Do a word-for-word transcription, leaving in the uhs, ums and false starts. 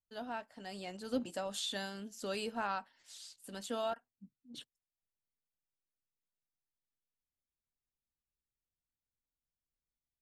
的话，可能研究的比较深，所以话怎么说？